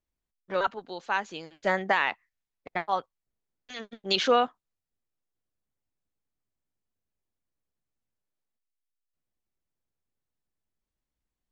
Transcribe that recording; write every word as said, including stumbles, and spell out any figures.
荣耀瀑布发行三代，然后，嗯，你说。